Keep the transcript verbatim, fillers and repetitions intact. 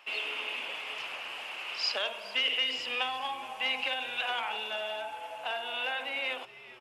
سبح اسم ربك الأعلى الذي